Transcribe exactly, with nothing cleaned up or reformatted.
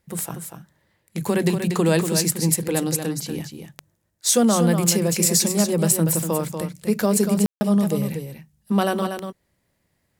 Lo fa. Lo fa. Il cuore del piccolo elfo si strinse per la nostalgia. Sua nonna diceva che se sognavi abbastanza forte, le cose diventavano vere. Ma la nonna